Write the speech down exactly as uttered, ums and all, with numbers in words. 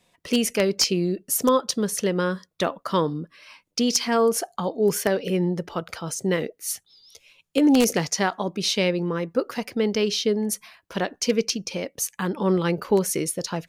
please go to smart muslimah dot com. Details are also in the podcast notes. In the newsletter, I'll be sharing my book recommendations, productivity tips, and online courses that I've